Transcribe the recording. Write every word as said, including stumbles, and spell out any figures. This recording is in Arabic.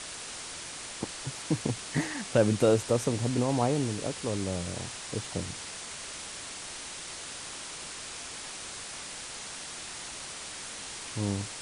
طيب انت انت اصلا بتحب نوع معين من الاكل ولا قشطه يعني؟ مم.